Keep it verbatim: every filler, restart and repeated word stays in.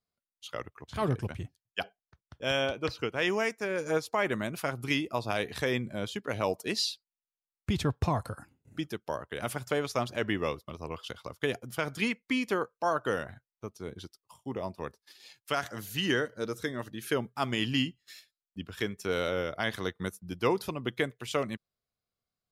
schouderklopje. Schouderklopje. Geven. Ja, uh, dat is goed. Hey, hoe heet uh, Spider-Man? Vraag drie, als hij geen uh, superheld is. Peter Parker. Peter Parker. En vraag twee was trouwens Abbey Road, maar dat hadden we gezegd. Oké, ja, vraag drie, Peter Parker. Dat uh, is het goede antwoord. Vraag vier, uh, dat ging over die film Amélie. Die begint uh, eigenlijk met de dood van een bekend persoon in